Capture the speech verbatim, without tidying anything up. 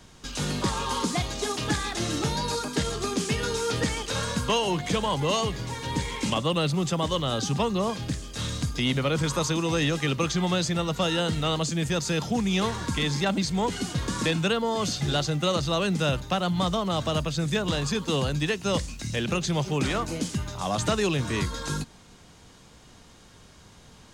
Vogue, come on, Vogue. Madonna es mucha Madonna, supongo. Y me parece estar seguro de ello, que el próximo mes, si nada falla, nada más iniciarse junio, que es ya mismo, tendremos las entradas a la venta para Madonna, para presenciarla in situ, en directo, el próximo julio, a l'Estadi Olímpic.